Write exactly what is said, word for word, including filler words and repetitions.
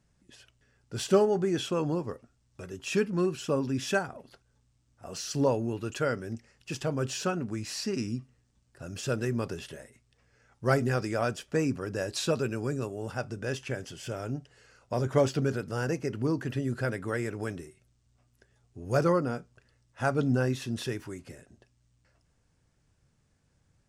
The storm will be a slow mover, but it should move slowly south. How slow will determine just how much sun we see come Sunday, Mother's Day. Right now, the odds favor that southern New England will have the best chance of sun, while across the mid-Atlantic, it will continue kind of gray and windy. Whether or not, have a nice and safe weekend.